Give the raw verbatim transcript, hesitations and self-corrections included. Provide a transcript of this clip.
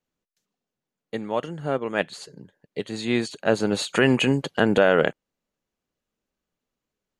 In modern herbal medicine, it is used as an astringent and diuretic.